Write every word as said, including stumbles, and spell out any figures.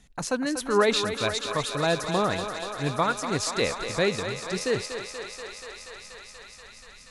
A sudden inspiration flashed across the lad's mind, and advancing a step, he bade them desist.